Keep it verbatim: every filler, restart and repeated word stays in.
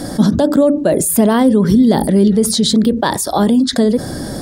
Rohtak road पर Sarai Rohilla railway station के पास orange colour